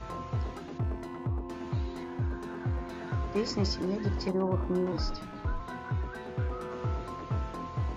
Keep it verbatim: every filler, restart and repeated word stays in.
Песня семья Дегтяревых «Милость».